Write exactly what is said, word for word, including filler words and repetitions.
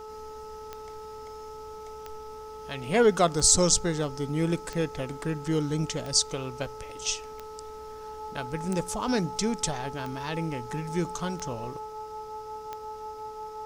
And here we got the source page of the newly created grid view link to S Q L web page. Now between the form and due tag, I'm adding a grid view control